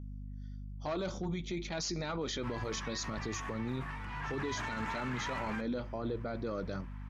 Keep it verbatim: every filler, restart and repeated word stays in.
حال خوبی که کسی نباشه باهاش قسمتش کنی خودش کم کم میشه عامل حال بد آدم.